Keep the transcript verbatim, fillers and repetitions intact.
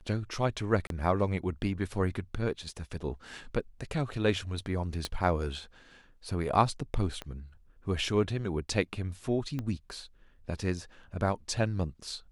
Joe tried to reckon how long it would be before he could purchase the fiddle, but the calculation was beyond his powers, so he asked the postman, who assured him it would take him forty weeks, that is, about ten months,